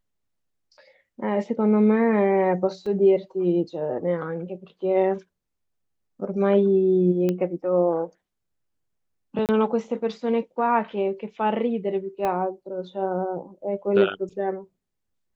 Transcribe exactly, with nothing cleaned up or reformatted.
Eh, secondo me posso dirti, cioè, neanche perché ormai, capito, prendono queste persone qua che, che fa ridere più che altro, cioè, è quello il Certo. problema.